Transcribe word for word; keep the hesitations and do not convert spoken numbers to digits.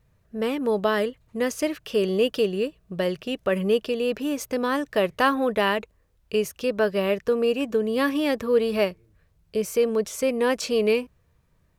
मैं मोबाइल न सिर्फ खेलने के लिए बल्कि पढ़ने के लिए भी इस्तेमाल करता हूँ, डैड। इसके बगैर तो मेरी दुनिया ही अधूरी है। इसे मुझसे न छीनें।